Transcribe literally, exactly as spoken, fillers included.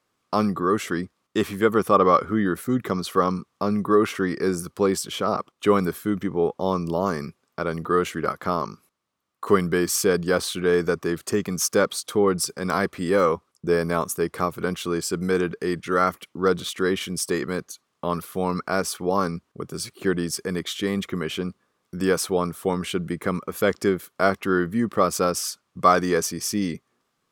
Ungrocery. If you've ever thought about who your food comes from, Ungrocery is the place to shop. Join the food people online at ungrocery dot com. Coinbase said yesterday that they've taken steps towards an I P O. They announced they confidentially submitted a draft registration statement on Form S one with the Securities and Exchange Commission. The S one form should become effective after a review process by the S E C.